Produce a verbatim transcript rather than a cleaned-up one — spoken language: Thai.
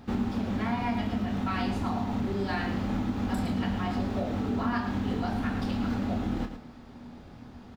เข็มแรกนะเข็มถัดไปสองเดือนแล้วเข็มถัดไปคือหกหรือว่าหรือว่าสามเข็มมาคือหก